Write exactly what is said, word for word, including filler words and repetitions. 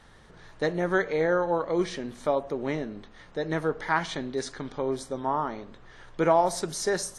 that never air or ocean felt the wind, that never passion discomposed the mind, but all subsists